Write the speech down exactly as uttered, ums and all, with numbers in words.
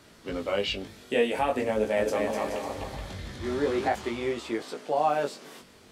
innovation. Yeah, you hardly know the ad's on the top. You really have to use your suppliers